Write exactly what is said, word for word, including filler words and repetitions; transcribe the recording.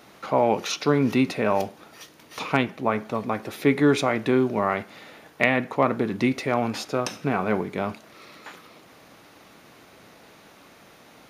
call extreme detail type, like the like the figures I do, where I add quite a bit of detail and stuff. Now there we go.